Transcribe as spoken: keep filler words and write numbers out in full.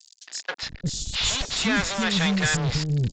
هیچی از این قشنگ‌تر نیست.